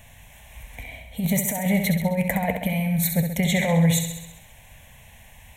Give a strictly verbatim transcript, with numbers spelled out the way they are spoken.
He decided to boycott games with digital restrictions.